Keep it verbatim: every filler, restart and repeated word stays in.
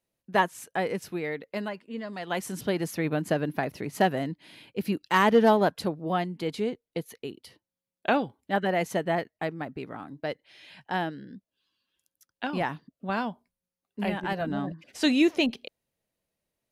That's uh, it's weird. And like, you know, my license plate is three one seven five three seven. If you add it all up to one digit, it's eight. Oh, now that I said that, I might be wrong, but um, oh, yeah. Wow. Yeah, I, I don't know. know. So you think